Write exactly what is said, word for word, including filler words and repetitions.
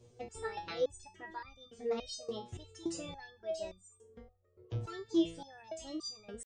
The website aims to provide information in fifty-two languages. Thank you for your attention and